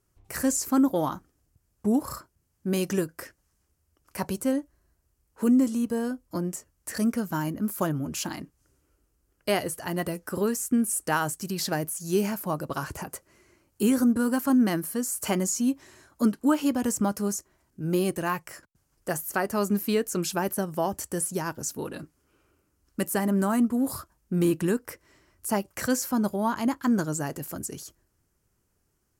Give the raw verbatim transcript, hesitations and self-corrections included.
Chris von Rohr. Buch Mehr Glück. Kapitel Hundeliebe und Trinke Wein im Vollmondschein. Er ist einer der größten Stars, die die Schweiz je hervorgebracht hat. Ehrenbürger von Memphis, Tennessee und Urheber des Mottos Mehr Drak, das zweitausendvier zum Schweizer Wort des Jahres wurde. Mit seinem neuen Buch Mehr Glück zeigt Chris von Rohr eine andere Seite von sich.